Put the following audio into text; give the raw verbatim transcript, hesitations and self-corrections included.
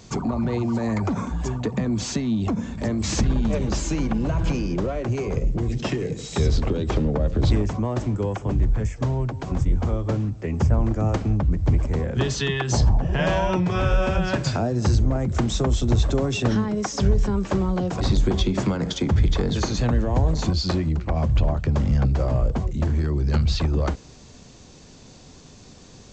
With my main man, the M C, M C, M C Lucky, right here with Kiss. Hier ist Drake from the Wipers. Hier ist Martin Gore von Depeche Mode und Sie hören den Soundgarden mit Michael. This is Helmet. Hi, this is Mike from Social Distortion. Hi, this is Ruth, I'm from Olive. This is Richie from Manic Street Preachers. This is Henry Rollins. This is Iggy Pop talking, and uh, you're here with M C Lucky.